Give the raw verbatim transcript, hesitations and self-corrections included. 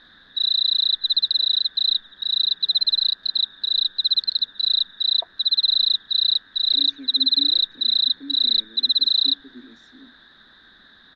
Tras la contienda trabajó como cargador hasta su jubilación.